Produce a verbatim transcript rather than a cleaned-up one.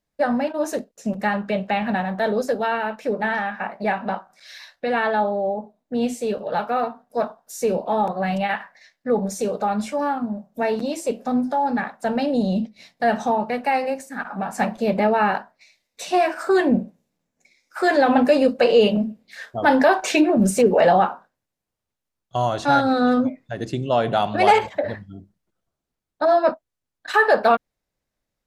ยังไม่รู้สึกถึงการเปลี่ยนแปลงขนาดนั้นแต่รู้สึกว่าผิวหน้าอะค่ะอย่างแบบเวลาเรามีสิวแล้วก็กดสิวออกอะไรเงี้ยหลุมสิวตอนช่วงวัยยี่สิบต้นๆน่ะจะไม่มีแต่พอใกล้ๆเลขสามอะสังเกตได้ว่าแค่ขึ้นขึ้นแล้วมันก็ยุบไปเองมันก็ทิ้งหลุมสิวไว้แล้วอะอ๋อเใช่อออาจจะทิ้งรอยดำไว้ไม่ได้ ใช่ไหมเออแบบถ้าเกิดตอน